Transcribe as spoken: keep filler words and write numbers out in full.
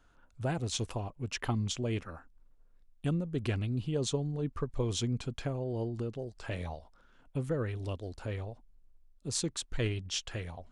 That is a thought which comes later. In the beginning he is only proposing to tell a little tale, a very little tale, a six-page tale.